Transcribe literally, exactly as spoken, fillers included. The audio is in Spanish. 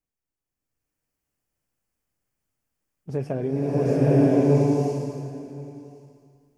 O sea, el salario mínimo es